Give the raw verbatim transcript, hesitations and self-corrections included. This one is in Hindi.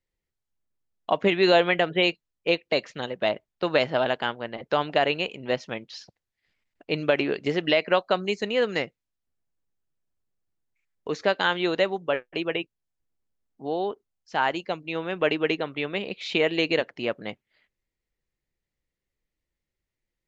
और फिर भी गवर्नमेंट हमसे एक एक टैक्स ना ले पाए, तो वैसा वाला काम करना है। तो हम करेंगे इन्वेस्टमेंट्स इन बड़ी, जैसे ब्लैक रॉक कंपनी सुनी है तुमने? उसका काम ये होता है, वो बड़ी बड़ी, वो सारी कंपनियों में, बड़ी बड़ी कंपनियों में एक शेयर लेके रखती है अपने।